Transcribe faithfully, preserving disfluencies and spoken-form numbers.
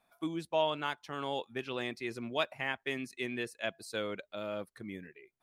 foosball and nocturnal vigilantism. What happens in this episode of Community?